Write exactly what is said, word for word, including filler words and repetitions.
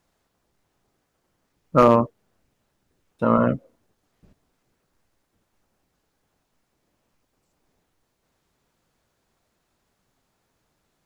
اه. تمام.